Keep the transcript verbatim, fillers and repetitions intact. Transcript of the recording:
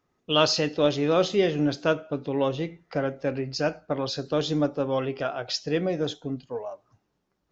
La cetoacidosi és un estat patològic caracteritzat per la cetosi metabòlica extrema i descontrolada.